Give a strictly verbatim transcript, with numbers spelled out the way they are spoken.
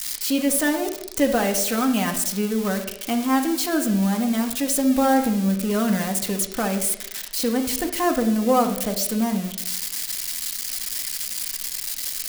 She decided to buy a strong ass to do the work, and having chosen one, and after some bargaining with the owner as to its price, she went to the cupboard in the wall to fetch the money.